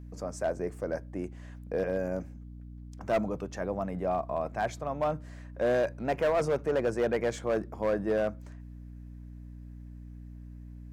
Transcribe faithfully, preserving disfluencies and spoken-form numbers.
nyolcvan százalék feletti ö, támogatottsága van így a, a társadalomban. Ö, nekem az volt tényleg az érdekes, hogy, hogy